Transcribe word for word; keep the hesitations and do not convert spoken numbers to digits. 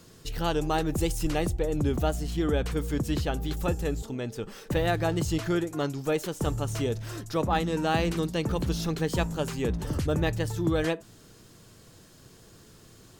Ich gerade mal mit sechzehn Lines beende, was ich hier rappe, fühlt sich an wie Folterinstrumente. Verärger nicht den König, Mann, du weißt, was dann passiert. Drop eine Line und dein Kopf ist schon gleich abrasiert. Man merkt, dass du ein Rap